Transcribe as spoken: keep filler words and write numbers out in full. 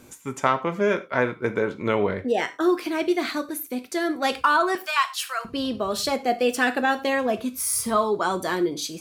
the top of it? I, there's no way. Yeah. Oh, can I be the helpless victim? Like all of that tropey bullshit that they talk about there, like it's so well done and she's